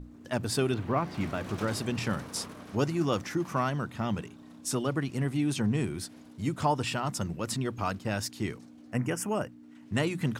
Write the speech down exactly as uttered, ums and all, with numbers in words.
Episode is brought to you by Progressive Insurance. Whether you love true crime or comedy, celebrity interviews or news, you call the shots on what's in your podcast queue. And guess what? Now you can call